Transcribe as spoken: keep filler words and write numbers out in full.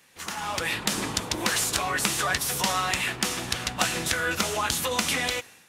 Proud, where stars and stripes fly under the watchful gaze.